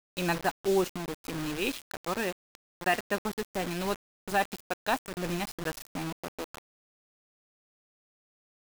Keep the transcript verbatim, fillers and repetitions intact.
иногда очень рутинные вещи, которые дарят такое состояние. Ну вот запись подкаста для меня всегда состояние потока.